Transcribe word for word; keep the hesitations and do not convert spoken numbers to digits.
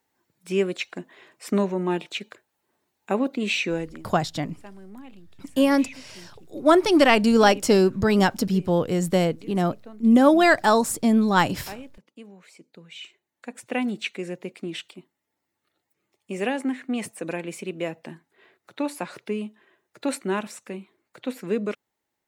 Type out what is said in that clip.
девочка, снова мальчик. А вот еще один. Question. And one thing that I do like to bring up to people is that, you know, nowhere else in life. А этот и вовсе тощ, как страничка из этой книжки. Из разных мест собрались ребята. Кто с Ахты, кто с Нарвской, кто с Выборгской.